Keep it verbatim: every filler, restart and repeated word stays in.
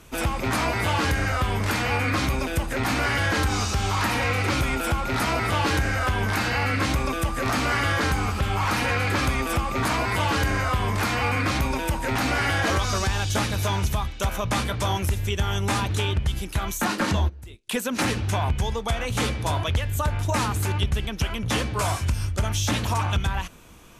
For bucket bongs, if you don't like it, you can come suck along. Cause I'm hip-hop, all the way to hip-hop. I get so plastered, you think I'm drinking Jip Rock. But I'm shit hot no matter